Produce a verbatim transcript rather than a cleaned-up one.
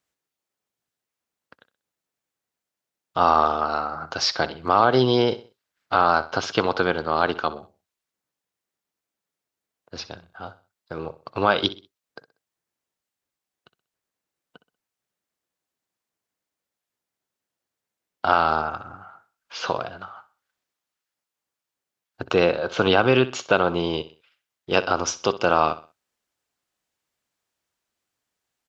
ああ、確かに。周りに、ああ、助け求めるのはありかも。確かにな。でも、お前、い、ああ、そうやな。だって、その辞めるって言ったのに、いや、あの、吸っとったら、